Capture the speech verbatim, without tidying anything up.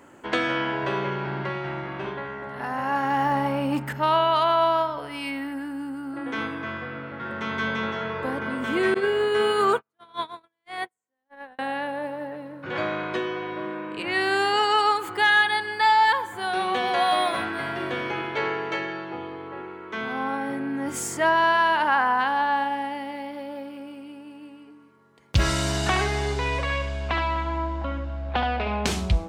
I call you, but you don't answer. You've got another woman on the side.